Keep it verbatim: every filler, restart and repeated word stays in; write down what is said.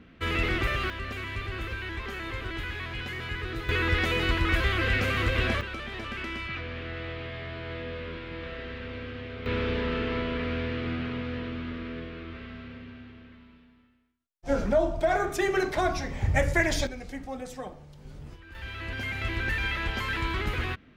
There's no better team in the country at finishing than the people in this room.